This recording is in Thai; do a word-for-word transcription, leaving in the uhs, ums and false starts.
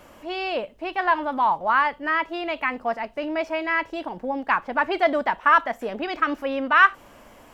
พี่พี่กำลังจะบอกว่าหน้าที่ในการโค้ช acting ไม่ใช่หน้าที่ของผู้กำกับใช่ปะพี่จะดูแต่ภาพแต่เสียงพี่ไปทำฟิล์มปะ